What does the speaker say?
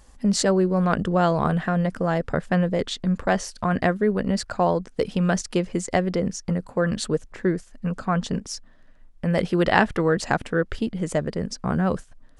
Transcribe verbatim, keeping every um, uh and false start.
And so we will not dwell on how Nikolai Parfenovitch impressed on every witness called that he must give his evidence in accordance with truth and conscience, and that he would afterwards have to repeat his evidence on oath.